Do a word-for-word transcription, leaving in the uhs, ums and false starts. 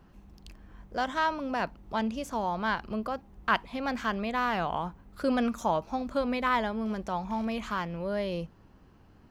แล้วถ้ามึงแบบวันที่ซ้อมอ่ะมึงก็อัดให้มันทันไม่ได้หรอคือมันขอห้องเพิ่มไม่ได้แล้วมึงมันจองห้องไม่ทันเว้ย